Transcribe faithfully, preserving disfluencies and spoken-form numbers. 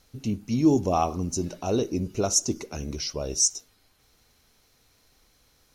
Die Biowaren sind alle in Plastik eingeschweißt.